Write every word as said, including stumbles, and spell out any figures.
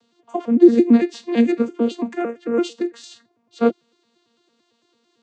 often designates negative personal characteristics, such